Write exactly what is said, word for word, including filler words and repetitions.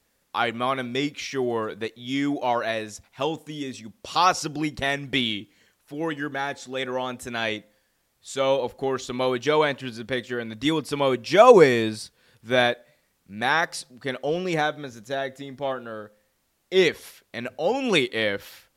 I want to make sure that you are as healthy as you possibly can be for your match later on tonight. So, of course, Samoa Joe enters the picture, and the deal with Samoa Joe is that Max can only have him as a tag team partner if, and only if,